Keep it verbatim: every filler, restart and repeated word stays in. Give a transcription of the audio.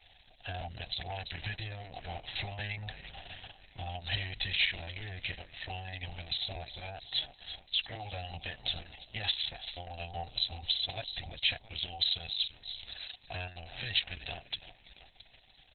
Um, it's a library video about flying. Um, here it is showing you again flying. I'm going to select that. Scroll down a bit to yes, that's the one I want. So I'm selecting the check resources, and I'm finished with that.